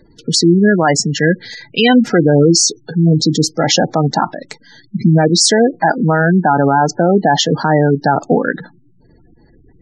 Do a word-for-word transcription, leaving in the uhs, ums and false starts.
receiving their licensure, and for those who want to just brush up on the topic. You can register at learn dot o a s b o dash ohio dot org.